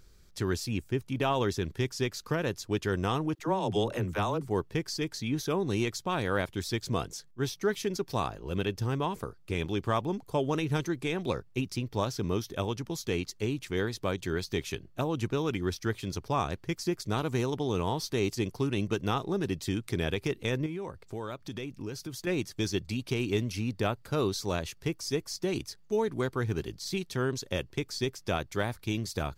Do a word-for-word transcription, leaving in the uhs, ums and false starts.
To receive fifty dollars in Pick six credits, which are non-withdrawable and valid for Pick six use only, expire after six months. Restrictions apply. Limited time offer. Gambling problem? Call one eight hundred gambler. eighteen plus in most eligible states. Age varies by jurisdiction. Eligibility restrictions apply. Pick six not available in all states, including but not limited to Connecticut and New York. For up-to-date list of states, visit dkng.co slash pick six states. Void where prohibited. See terms at pick six dot draftkings dot